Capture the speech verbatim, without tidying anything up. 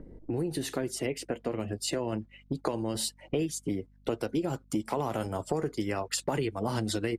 Muinsuskaitse ekspertorganisatsioon ICOMOS Eesti toetab igati Kalaranna Fordi jaoks parima lahenduse leidmist.